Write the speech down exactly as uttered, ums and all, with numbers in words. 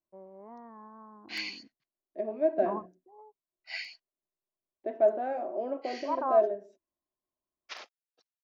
Es un metal. No. Te faltan unos cuantos metales.